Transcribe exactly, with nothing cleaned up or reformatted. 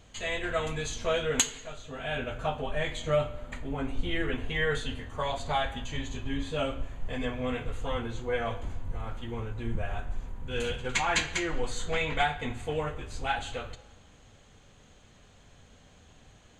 Standard on this trailer, and this customer added a couple extra, one here and here so you could cross tie if you choose to do so, and then one at the front as well uh, if you want to do that. The divider here will swing back and forth. It's latched up